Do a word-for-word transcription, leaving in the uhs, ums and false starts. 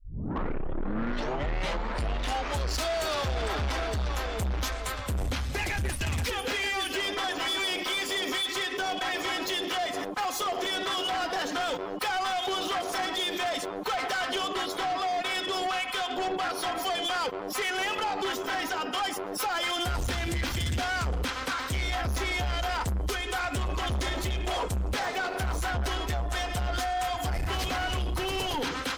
Pega a visão! Campeão de dois mil e quinze, vinte e também vinte e três. Eu sou tri do Nordestão, calamos você de vez. Coitadinho dos coloridos, em campo passou, foi mal. Se lembra dos três a dois, saiu na semifinal. Aqui é Ceará, cuidado com os pitbull. Pega a taça do teu pedaleu, vai tomar no cu.